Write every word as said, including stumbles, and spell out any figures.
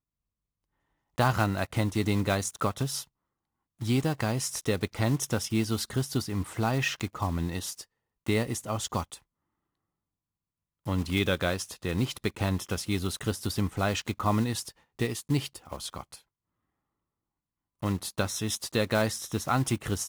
Daran erkennt ihr den Geist Gottes. Jeder Geist, der bekennt, dass Jesus Christus im Fleisch gekommen ist, der ist aus Gott. Und jeder Geist, der nicht bekennt, dass Jesus Christus im Fleisch gekommen ist, der ist nicht aus Gott. Und das ist der Geist des Antichristen,